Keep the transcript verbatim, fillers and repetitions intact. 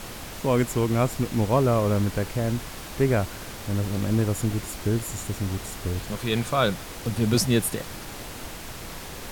vorgezogen hast mit dem Roller oder mit der Can, Digga, wenn das am Ende das ein gutes Bild ist, ist das ein gutes Bild. Auf jeden Fall. Und wir müssen jetzt